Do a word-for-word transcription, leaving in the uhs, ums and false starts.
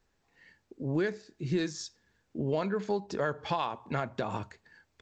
with his wonderful, or Pop, not Doc,